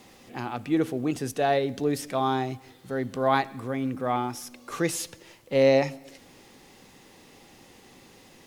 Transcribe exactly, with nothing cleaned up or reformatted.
Uh, a beautiful winter's day, blue sky, very bright green grass, crisp air.